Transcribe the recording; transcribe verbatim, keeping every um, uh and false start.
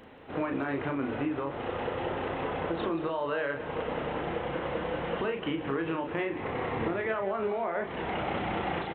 point nine Cummins diesel. This one's all there. Flaky, original paint. Then I got one more.